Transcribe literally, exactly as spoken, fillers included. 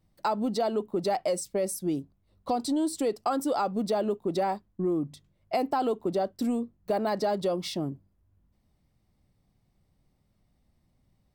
Abuja-Lokoja Expressway. Continue straight onto Abuja-Lokoja Road. Enter Lokoja through Ganaja Junction.